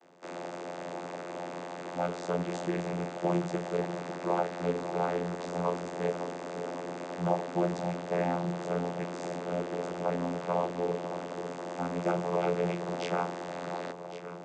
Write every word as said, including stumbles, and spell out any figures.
My son just using the point of the right leg line to not step, not pointing it down, so it's, uh, it's playing on the cardboard, and we don't provide any track.